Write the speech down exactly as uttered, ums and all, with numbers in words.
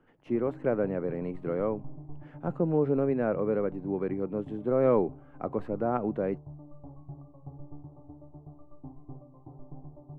či rozkrádania verejných zdrojov? Ako môže novinár overovať dôveryhodnosť zdrojov? Ako sa dá utajiť